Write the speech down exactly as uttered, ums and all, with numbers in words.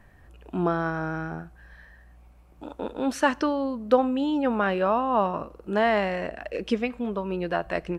uma, um certo domínio maior, né, que vem com o domínio da técnica